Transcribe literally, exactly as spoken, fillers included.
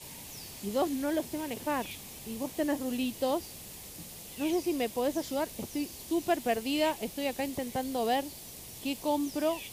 Y dos, no lo sé manejar. Y vos tenés rulitos. No sé si me podés ayudar. Estoy súper perdida. Estoy acá intentando ver qué compro